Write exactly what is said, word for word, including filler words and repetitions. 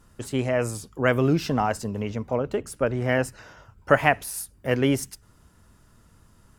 He has revolutionized Indonesian politics, but he has perhaps at least